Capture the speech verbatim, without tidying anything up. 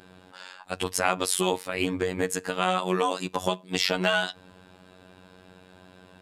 התוצאה בסוף, האם באמת זה קרה או לא, היא פחות משנה.